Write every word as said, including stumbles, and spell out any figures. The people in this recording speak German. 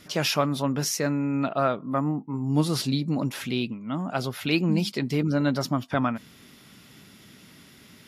ja schon so ein bisschen, äh, man muss es lieben und pflegen, ne? Also pflegen nicht in dem Sinne, dass man es permanent